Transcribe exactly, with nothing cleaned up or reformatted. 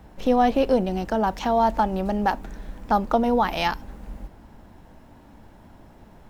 พี่ว่าที่อื่นยังไงก็รับแค่ว่าตอนนี้มันแบบเราก็ไม่ไหวอะ